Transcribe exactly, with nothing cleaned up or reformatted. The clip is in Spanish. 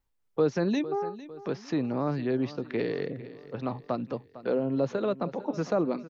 Pues en Lima, pues sí, ¿no? Yo he visto que, pues no, tanto, pero en la selva tampoco se salvan.